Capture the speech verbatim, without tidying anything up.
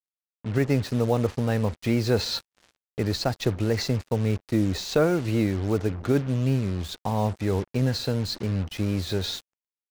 Greetings in the wonderful name of Jesus. It is such a blessing for me to serve you with the good news of your innocence in Jesus.